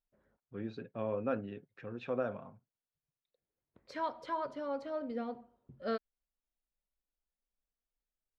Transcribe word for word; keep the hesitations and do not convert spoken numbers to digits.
五六岁，哦，那你平时敲代码？敲敲敲敲的比较